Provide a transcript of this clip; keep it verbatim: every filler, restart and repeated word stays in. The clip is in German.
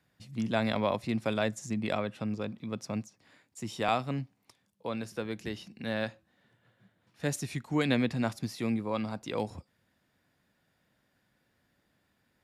wie lange, aber auf jeden Fall leitet sie die Arbeit schon seit über zwanzig Jahren und ist da wirklich eine feste Figur in der Mitternachtsmission geworden, hat die auch